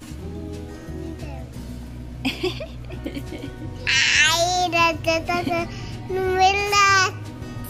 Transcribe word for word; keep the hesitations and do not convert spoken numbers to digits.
Ay, rata, numela.